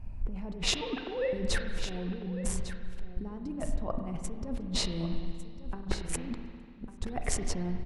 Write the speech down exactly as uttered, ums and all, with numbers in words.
They had a short voyage with fair winds, landing at Totnes in Devonshire, and she sailed to Exeter.